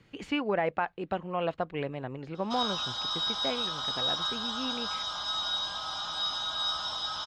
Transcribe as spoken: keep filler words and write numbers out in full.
Σίγουρα υπά, υπάρχουν όλα αυτά που λέμε, να μείνεις λίγο μόνος, να σκεφτείς τι θέλεις, να καταλάβεις τι έχει γίνει.